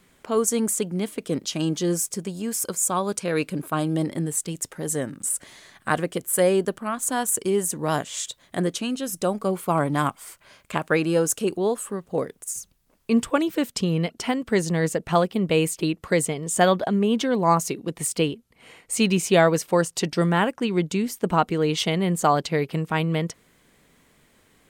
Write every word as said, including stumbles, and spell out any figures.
posing significant changes to the use of solitary confinement in the state's prisons. Advocates say the process is rushed and the changes don't go far enough. Cap Radio's Kate Wolf reports. In twenty fifteen, ten prisoners at Pelican Bay State Prison settled a major lawsuit with the state. C D C R was forced to dramatically reduce the population in solitary confinement.